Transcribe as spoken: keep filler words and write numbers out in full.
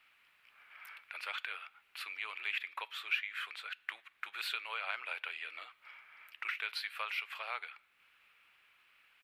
Dann sagt er zu mir und legt den Kopf so schief und sagt, du, du bist der neue Heimleiter hier, ne? Du stellst die falsche Frage.